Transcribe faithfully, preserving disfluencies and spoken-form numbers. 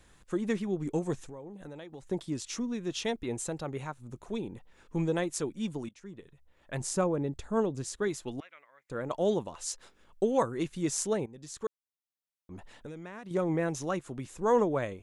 For either he will be overthrown, and the knight will think he is truly the champion sent on behalf of the queen, whom the knight so evilly treated, and so an eternal disgrace will light on Arthur and all of us. Or, if he is slain, the disgrace will come, and the mad young man's life will be thrown away.